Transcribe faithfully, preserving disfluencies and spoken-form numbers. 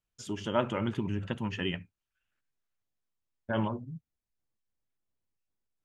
واشتغلت وعملت بروجكتات ومشاريع. فاهم قصدي؟